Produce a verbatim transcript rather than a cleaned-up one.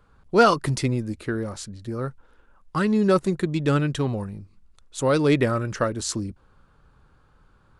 "Well," continued the curiosity dealer, "I knew nothing could be done until morning, so I lay down and tried to sleep.